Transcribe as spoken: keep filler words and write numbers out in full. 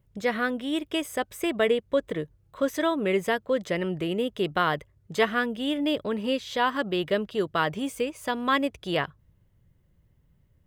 जहांगीर के सबसे बड़े पुत्र खुसरो मिर्ज़ा को जन्म देने के बाद जहांगीर ने उन्हें शाह बेगम की उपाधि से सम्मानित किया।